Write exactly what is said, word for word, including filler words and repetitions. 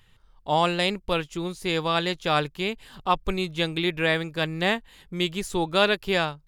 Online परचून सेवा आह्‌ले चालकें अपनी जंगली ड्राइविंग कन्नै मिगी सोह्ग्गा रक्खेआ।